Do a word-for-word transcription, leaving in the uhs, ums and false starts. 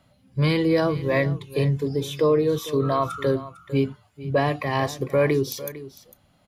Melia went into the studio soon after with Bat as the producer.